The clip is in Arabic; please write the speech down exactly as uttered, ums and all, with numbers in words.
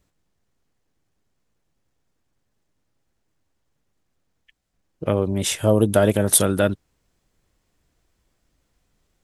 اه ماشي، هورد عليك على السؤال ده.